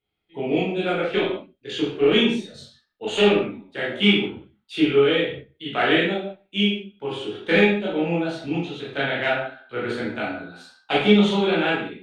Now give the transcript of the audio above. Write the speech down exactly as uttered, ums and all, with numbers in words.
común de la región, de sus provincias, Osorno, Chanquihue, Chiloé y Palena, y por sus treinta comunas, muchos están acá representándolas. Aquí no sobra nadie.